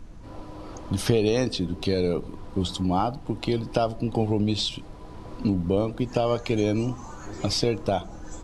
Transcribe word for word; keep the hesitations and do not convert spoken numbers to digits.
diferente do que era acostumado, porque ele estava com compromisso no banco e estava querendo acertar.